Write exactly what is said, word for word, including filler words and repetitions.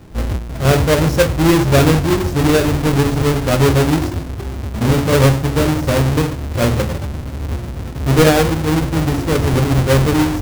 I am Professor P S Banerjee, Senior Interventional Cardiologist, United Hospital, South Calcutta. Today I am going to discuss about important